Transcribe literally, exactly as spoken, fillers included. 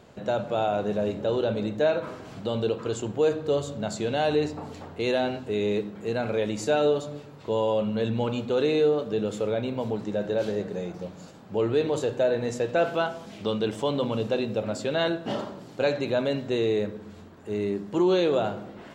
Etapa de la dictadura militar, donde los presupuestos nacionales eran, eh, eran realizados con el monitoreo de los organismos multilaterales de crédito. Volvemos a estar en esa etapa donde el Fondo Monetario Internacional prácticamente eh, prueba